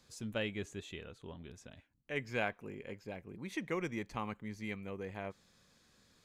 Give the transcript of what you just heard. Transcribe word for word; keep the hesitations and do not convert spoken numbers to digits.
It's in Vegas this year. That's all I'm going to say. Exactly, exactly. We should go to the Atomic Museum, though. They have